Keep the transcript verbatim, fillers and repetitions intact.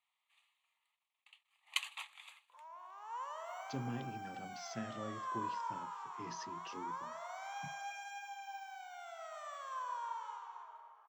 Dyma un o'r amseroedd gwaethaf es i drwyddo.